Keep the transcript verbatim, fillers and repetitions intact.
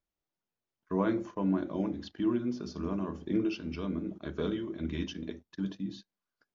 Drawing from my own experience as a learner of English and German, I value engaging activities